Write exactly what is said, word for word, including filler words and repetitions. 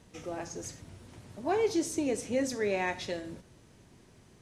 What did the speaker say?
glasses. What did you see as his reaction